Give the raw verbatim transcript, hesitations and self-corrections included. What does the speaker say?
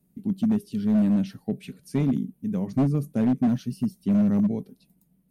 и пути достижения наших общих целей и должны заставить наши системы работать.